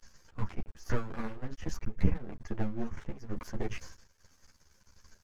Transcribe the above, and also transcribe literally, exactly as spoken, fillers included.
Okay, so uh, let's just compare it to the real Facebook so that you